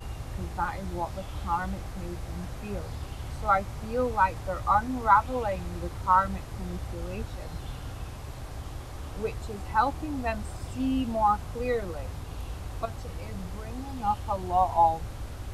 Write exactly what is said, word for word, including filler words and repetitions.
because that is what the karmic made them feel. So I feel like they're unraveling the karmic manipulation, which is helping them see more clearly, but it is bringing up a lot of